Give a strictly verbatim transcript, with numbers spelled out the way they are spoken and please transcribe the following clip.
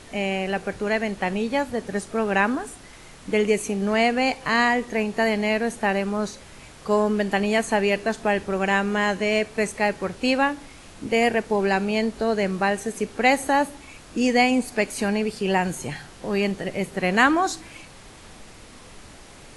eh, la apertura de ventanillas de tres programas. Del diecinueve al treinta de enero estaremos con ventanillas abiertas para el programa de pesca deportiva, de repoblamiento de embalses y presas y de inspección y vigilancia. Hoy entre, estrenamos